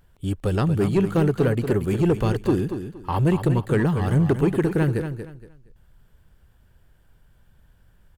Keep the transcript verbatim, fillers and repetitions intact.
இப்பலாம் வெயில் காலத்துல அடிக்கிற வெயில பார்த்து அமெரிக்க மக்கள்லாம் அரண்டு போய் கிடக்குறாங்க.